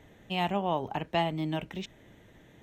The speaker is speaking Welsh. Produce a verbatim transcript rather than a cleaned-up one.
ar ôl ar ben un o'r grisiau.